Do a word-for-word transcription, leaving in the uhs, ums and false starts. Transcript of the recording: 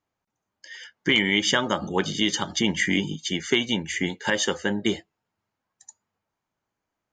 并于香港国际机场禁区以及非禁区开设分店。